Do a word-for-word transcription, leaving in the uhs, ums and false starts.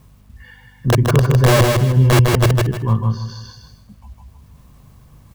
because of the many benefit ones.